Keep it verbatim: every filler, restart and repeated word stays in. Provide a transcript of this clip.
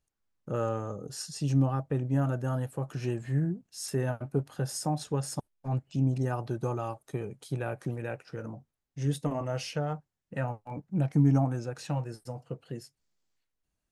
Euh, si je me rappelle bien, la dernière fois que j'ai vu, c'est à peu près cent soixante-dix milliards de dollars que, qu'il a accumulé actuellement, juste en achat et en accumulant les actions des entreprises.